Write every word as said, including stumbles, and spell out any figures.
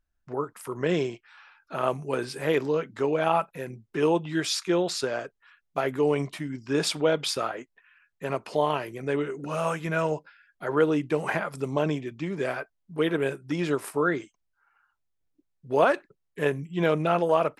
worked for me um, was, hey, look, go out and build your skill set by going to this website and applying. And they would, well, you know, I really don't have the money to do that. Wait a minute, these are free. What? And, you know, not a lot of